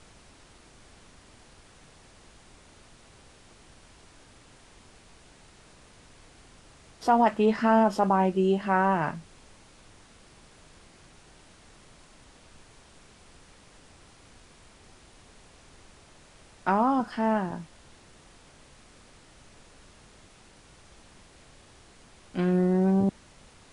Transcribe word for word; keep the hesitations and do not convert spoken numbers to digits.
สวัสดีค่ะสบายดีค่ะอ๋อค่ะอืม